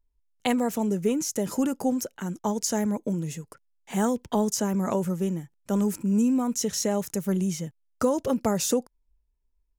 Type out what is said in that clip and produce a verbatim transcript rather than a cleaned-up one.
En waarvan de winst ten goede komt aan Alzheimer-onderzoek. Help Alzheimer overwinnen. Dan hoeft niemand zichzelf te verliezen. Koop een paar sokken